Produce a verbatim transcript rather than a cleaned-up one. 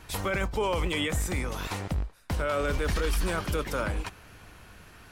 переповнює сила. Але депресняк тотальний.